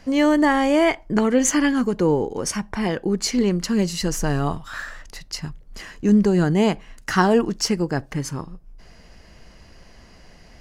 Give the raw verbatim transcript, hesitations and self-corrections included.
니오나의 너를 사랑하고도 사팔오칠님 청해 주셨어요. 아, 좋죠. 윤도현의 가을 우체국 앞에서